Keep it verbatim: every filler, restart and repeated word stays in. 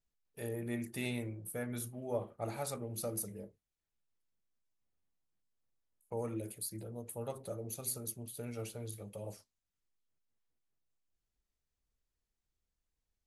آه، ليلتين، فاهم، اسبوع، على حسب المسلسل يعني. بقول لك يا سيدي، انا اتفرجت على مسلسل اسمه سترينجر ثينجز، لو تعرفه.